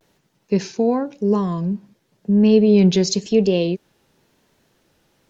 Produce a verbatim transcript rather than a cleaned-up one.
Before long, maybe in just a few days.